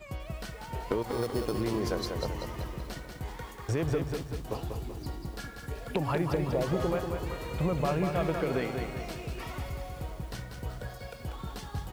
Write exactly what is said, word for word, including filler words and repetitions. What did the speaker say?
तो अपनी तकलीफ नहीं समझ सकता। ज़ेब तुम्हारी जल्दबाजी तुम्हें तुम्हें बागी साबित कर देगी।